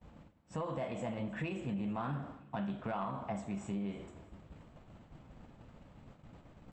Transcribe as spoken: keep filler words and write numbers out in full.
So there is an increase in demand on the ground as we see it.